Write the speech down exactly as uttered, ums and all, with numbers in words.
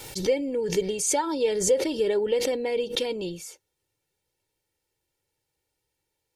Ajda n udlis-a yerza tagrawla tamarikanit.